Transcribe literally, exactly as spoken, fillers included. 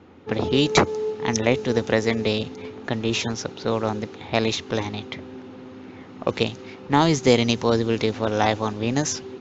heat and led to the present day conditions observed on the hellish planet. Okay, now is there any possibility for life on Venus?